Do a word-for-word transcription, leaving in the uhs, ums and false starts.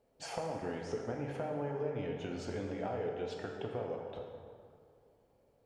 Foundries that many family lineages in the Aya district developed.